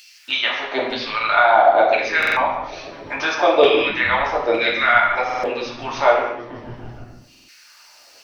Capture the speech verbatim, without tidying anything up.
y ya fue que empezó a, a crecer, ¿no? Entonces cuando llegamos a tener la, la segunda sucursal,